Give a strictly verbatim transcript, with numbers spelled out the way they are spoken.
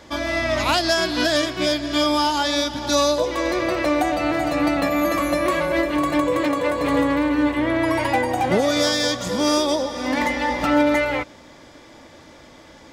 على اللي بالنوايب دوم